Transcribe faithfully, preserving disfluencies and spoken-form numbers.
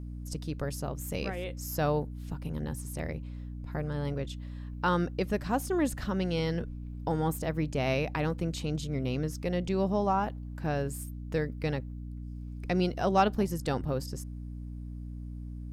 to keep ourselves safe. Right. So fucking unnecessary. Pardon my language. Um, if the customer's coming in almost every day, I don't think changing your name is going to do a whole lot, because they're going to, I mean, a lot of places don't post a